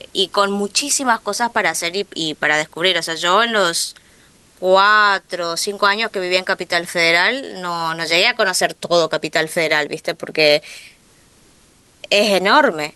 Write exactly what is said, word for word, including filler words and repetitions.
y con muchísimas cosas para hacer y, y para descubrir. O sea, yo en los cuatro o cinco años que vivía en Capital Federal no, no llegué a conocer todo Capital Federal, ¿viste? Porque es enorme.